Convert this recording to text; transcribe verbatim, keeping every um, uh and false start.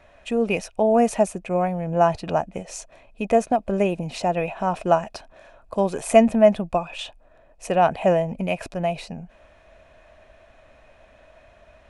Julius always has the drawing room lighted like this. He does not believe in shadowy half-light, calls it sentimental bosh, said Aunt Helen in explanation.